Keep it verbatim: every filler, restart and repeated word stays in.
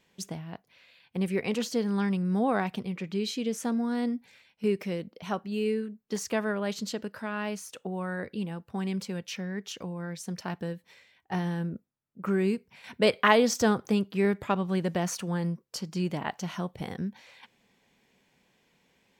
that. And if you're interested in learning more, I can introduce you to someone who could help you discover a relationship with Christ, or, you know, point him to a church or some type of um, group. But I just don't think you're probably the best one to do that, to help him.